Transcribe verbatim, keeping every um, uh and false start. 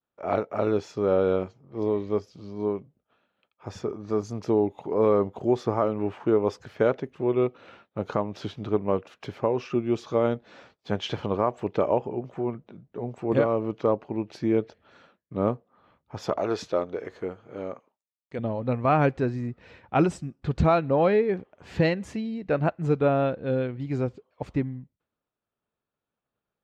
alles, äh, so, das, so, hast, du- das sind so äh, große Hallen, wo früher was gefertigt wurde. Dann kamen zwischendrin mal T V-Studios rein. Ich meine, Stefan Raab wird da auch irgendwo, irgendwo ja. da, wird da produziert. Ne? Hast du alles da in der Ecke, ja. Genau, und dann war halt die, alles total neu, fancy. Dann hatten sie da, äh, wie gesagt, auf dem